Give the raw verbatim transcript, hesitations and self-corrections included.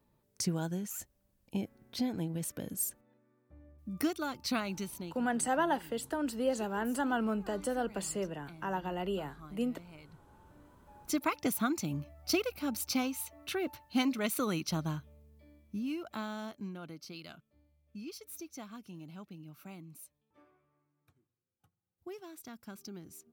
To others, it gently whispers, "Good luck trying to sneak." Començava la festa uns dies abans amb el muntatge del pessebre, a la galeria, dintre... To practice hunting, cheetah cubs chase, trip and wrestle each other. You are not a cheetah. You should stick to hugging and helping your friends. We've asked our customers,